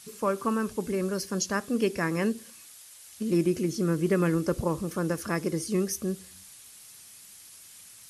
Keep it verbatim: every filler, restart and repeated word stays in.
vollkommen problemlos vonstatten gegangen, lediglich immer wieder mal unterbrochen von der Frage des Jüngsten: